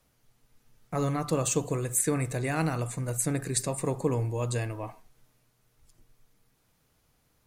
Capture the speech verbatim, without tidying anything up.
Ha donato la sua collezione italiana alla Fondazione Cristoforo Colombo a Genova.